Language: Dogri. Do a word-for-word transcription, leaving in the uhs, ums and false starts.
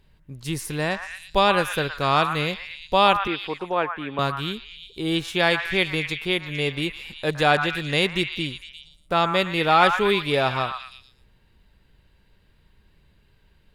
जिसलै भारत सरकार ने भारती फुटबाल टीमा गी एशियाई खेढें च खेढने दी इजाज़त नेईं दित्ती तां में निराश होई गेआ हा।